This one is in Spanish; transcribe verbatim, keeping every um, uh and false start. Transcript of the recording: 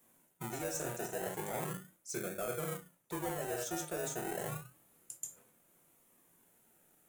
Días antes de la final, sin embargo, tuvo el mayor susto de su vida.